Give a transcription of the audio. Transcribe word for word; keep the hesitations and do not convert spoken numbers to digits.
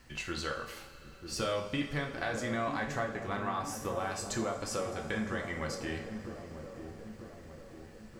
Beach Reserve. So, Beat Pimp, as you know, I tried the Glen Ross the last two episodes. I've been drinking whiskey.